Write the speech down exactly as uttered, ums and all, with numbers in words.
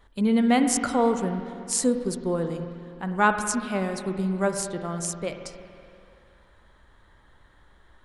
In an immense cauldron, soup was boiling, and rabbits and hares were being roasted on a spit.